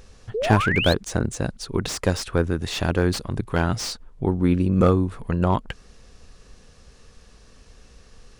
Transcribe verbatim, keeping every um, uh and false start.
chattered about sunsets, or discussed whether the shadows on the grass were really mauve or not.